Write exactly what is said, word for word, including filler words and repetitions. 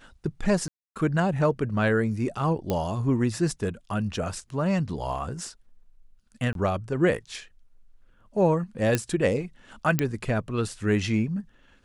The peasant could not help admiring the outlaw who resisted unjust land laws and robbed the rich. Or, as today, under the capitalist regime,